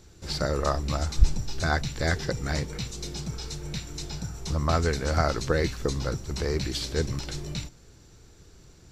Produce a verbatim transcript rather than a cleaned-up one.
So on the back deck at night, the mother knew how to break them, but the babies didn't.